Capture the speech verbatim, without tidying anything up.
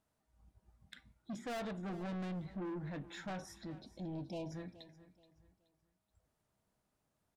He thought of the woman who had trusted in a desert.